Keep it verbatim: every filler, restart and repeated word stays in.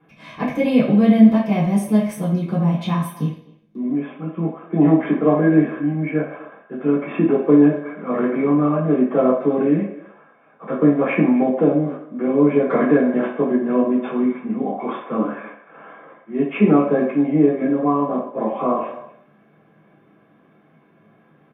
a který je uveden také v heslech slovníkové části. My jsme tu knihu připravili s tím, že je to jakýsi doplněk regionální literatury a takovým naším motem bylo, že každé město by mělo mít svoji knihu o kostelech. Většina té knihy je věnována procházce